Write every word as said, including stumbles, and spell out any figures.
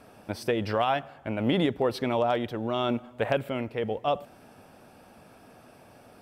to stay dry, and the media port's going to allow you to run the headphone cable up